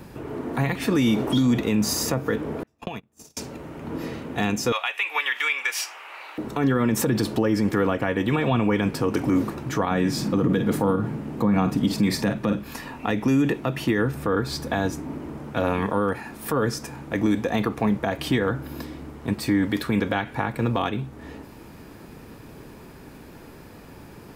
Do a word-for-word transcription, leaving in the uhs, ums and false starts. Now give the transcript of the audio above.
I actually glued in separate points. And so I think when you're doing this on your own, instead of just blazing through it like I did, you might want to wait until the glue dries a little bit before going on to each new step. But I glued up here first, as, uh, or first, I glued the anchor point back here into between the backpack and the body.